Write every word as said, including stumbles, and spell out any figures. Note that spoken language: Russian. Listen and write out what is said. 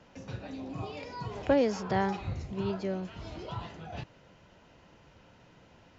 поезда видео